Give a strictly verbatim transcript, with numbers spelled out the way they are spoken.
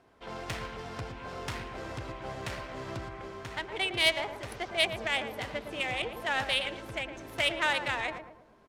I'm pretty nervous. It's the first race of the series, so it'll be interesting to see how I go.